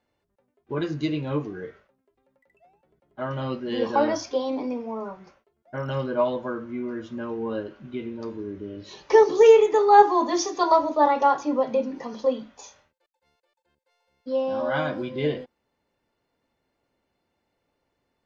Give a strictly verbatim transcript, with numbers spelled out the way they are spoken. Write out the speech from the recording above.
What is getting over it? I don't know that... The hardest uh, game in the world. I don't know that all of our viewers know what getting over it is. Completed the level! This is the level that I got to but didn't complete. Yeah. Alright, we did it.